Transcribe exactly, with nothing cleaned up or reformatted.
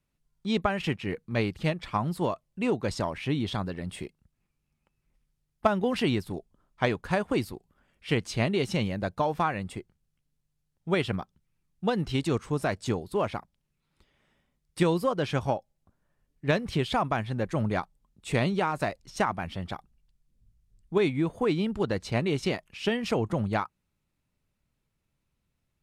一般是指每天常坐六个小时以上的人群。办公室一组，还有开会组，是前列腺炎的高发人群。为什么？问题就出在久坐上。久坐的时候，人体上半身的重量全压在下半身上，位于会阴部的前列腺深受重压，